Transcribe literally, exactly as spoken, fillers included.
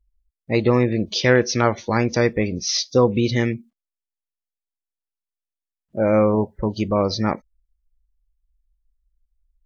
I don't even care it's not a flying type, I can still beat him. Oh, Pokeball is not